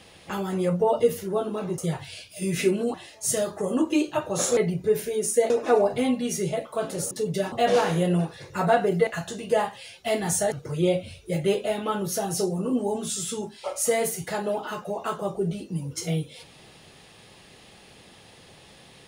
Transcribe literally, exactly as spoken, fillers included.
awan ye bo efi wonu ma beti a ehwehwemu se kro no bi akoso di pefe se ewo N D C headquarters to ja eba ye no ababede atubiga ena sa boye ye de ema no sanse wonu no wom susu se sika no akọ akwakodi ne nchen